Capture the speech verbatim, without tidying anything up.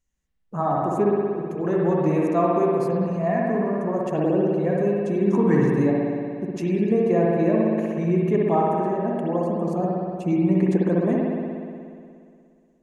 हाँ, तो फिर थोड़े बहुत देवताओं को ये पसंद नहीं आया, तो उन्होंने थोड़ा छलबल किया, तो एक चील को भेज दिया। तो चील ने क्या किया, वो खीर के पात्र जो है ना, थोड़ा सा प्रसाद छीनने के चक्कर में